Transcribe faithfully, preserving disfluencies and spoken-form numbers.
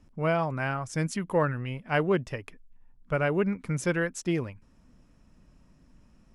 Well, now, since you corner me, I would take it, but I wouldn't consider it stealing.